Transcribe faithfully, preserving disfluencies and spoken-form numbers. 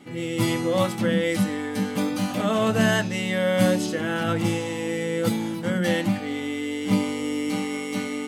He most praise you, oh, then the earth shall yield her increase.